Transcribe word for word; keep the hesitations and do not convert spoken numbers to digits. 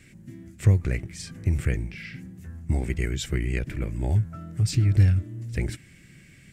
Frog legs in French. More videos for you here to learn more. I'll see you there. Thanks.